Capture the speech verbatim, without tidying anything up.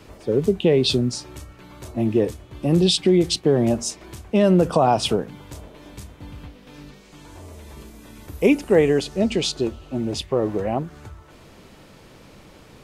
certifications, and get industry experience in the classroom. Eighth graders interested in this program